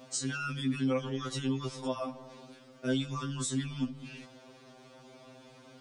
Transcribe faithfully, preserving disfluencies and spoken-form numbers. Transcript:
الإسلام بالعروة الوثقى. أيها المسلمون،